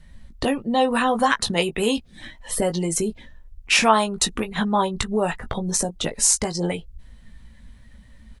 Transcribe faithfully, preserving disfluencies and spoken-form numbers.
"Don't know how that may be," said Lizzie, trying to bring her mind to work upon the subject steadily.